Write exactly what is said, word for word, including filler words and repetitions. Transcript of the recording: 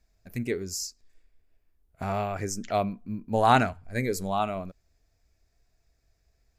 I think it was uh, his um, Milano. I think it was Milano. On the